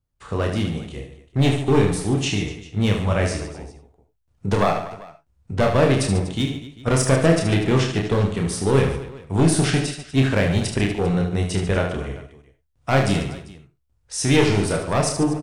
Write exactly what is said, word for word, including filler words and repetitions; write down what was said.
В холодильнике. Ни в коем случае не в морозилку. два. Добавить муки, раскатать в лепешке тонким слоем, высушить и хранить при комнатной температуре. один. Свежую закваску